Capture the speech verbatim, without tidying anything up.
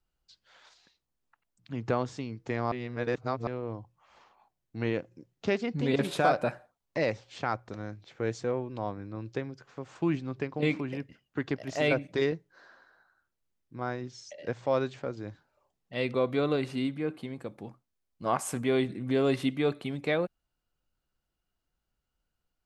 Então, assim, tem uma que merece dar meio, meio. Que a gente tem Meio que. fa- chata. É, chato, né? Tipo, esse é o nome. Não tem muito que fugir, não tem como fugir, É, porque precisa é, ter, mas é foda de fazer. é igual biologia e bioquímica, pô. Nossa, bio- biologia e bioquímica é